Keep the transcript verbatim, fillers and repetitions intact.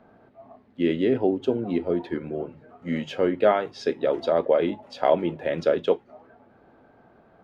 爺爺好鍾意去屯門愉翠街食油炸鬼炒麵艇仔粥